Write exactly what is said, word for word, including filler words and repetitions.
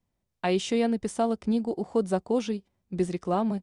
А еще я написала книгу «Уход за кожей» без рекламы